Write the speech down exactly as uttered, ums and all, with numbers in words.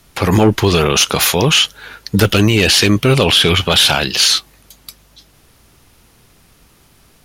Per molt poderós que fos, depenia sempre dels seus vassalls.